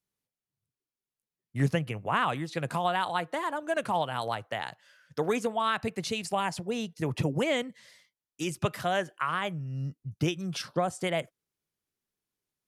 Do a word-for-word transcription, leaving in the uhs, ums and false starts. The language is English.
You're thinking, wow, you're just going to call it out like that? I'm going to call it out like that. The reason why I picked the Chiefs last week to, to win is because I n- didn't trust it at